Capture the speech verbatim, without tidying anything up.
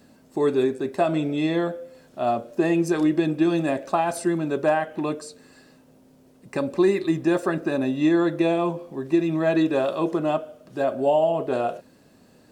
for the, the coming year. Uh, things that we've been doing, that classroom in the back looks completely different than a year ago. We're getting ready to open up that wall to